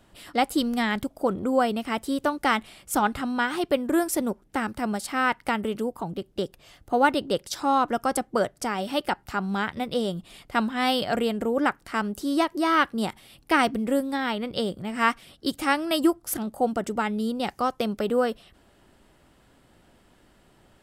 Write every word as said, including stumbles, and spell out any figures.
และทีมงานทุกคนด้วยนะคะที่ต้องการสอนธรรมะให้เป็นเรื่องสนุกตามธรรมชาติการเรียนรู้ของเด็กๆเพราะว่าเด็กๆชอบแล้วก็จะเปิดใจให้กับธรรมะนั่นเองทำให้เรียนรู้หลักธรรมที่ยากๆเนี่ยกลายเป็นเรื่องง่ายนั่นเองนะคะอีกทั้งในยุคสังคมปัจจุบันนี้เนี่ยก็เต็มไปด้วย